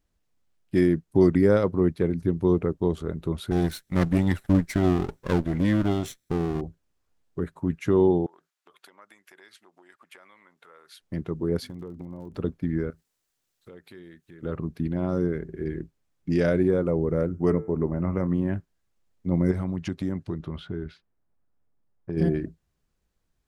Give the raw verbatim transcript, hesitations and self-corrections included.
que podría aprovechar el tiempo de otra cosa. Entonces, más bien escucho audiolibros o, o escucho los temas de interés, los voy escuchando mientras, mientras voy haciendo alguna otra actividad. O sea, que, que la rutina de, eh, diaria, laboral, bueno, por lo menos la mía, no me deja mucho tiempo, entonces, eh,